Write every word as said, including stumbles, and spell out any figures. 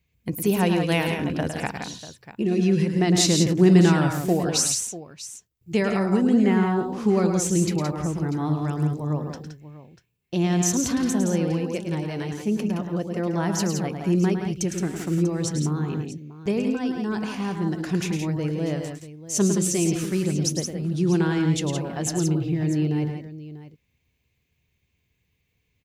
and see, see how, how you land when it does crash. You know, you had mentioned women are a force. There, there are women now who are listening to our program all around the world. And sometimes I lay awake at night and I think about what their lives are like. They might be different from yours and mine. They might not have in the country where they live some of the same freedoms that you and I enjoy as women here in the United